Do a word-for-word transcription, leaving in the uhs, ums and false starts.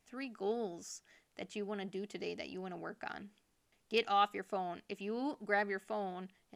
three goals that you want to do today that you want to work on. Get off your phone. If you grab your phone